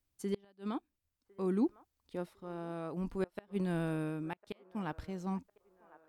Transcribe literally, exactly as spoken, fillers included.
C'est déjà demain, au Loup, qui offre, euh, où on pouvait faire une euh, maquette. On la présente